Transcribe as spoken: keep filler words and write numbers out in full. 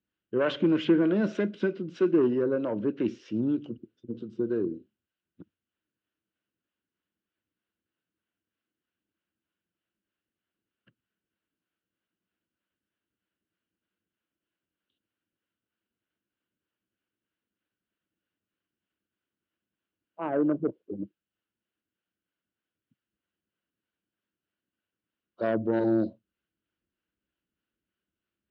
Eu acho que não chega nem a cem por cento do C D I, ela é noventa e cinco por cento do C D I. Ah, eu não percebo. Tá bom.